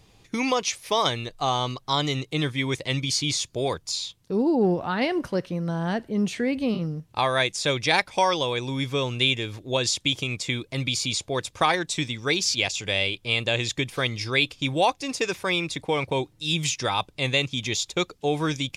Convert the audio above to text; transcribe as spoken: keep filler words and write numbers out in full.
Too much fun um, on an interview with N B C Sports. Ooh, I am clicking that. Intriguing. All right, so Jack Harlow, a Louisville native, was speaking to N B C Sports prior to the race yesterday, and uh, his good friend Drake, he walked into the frame to quote-unquote eavesdrop, and then he just took over the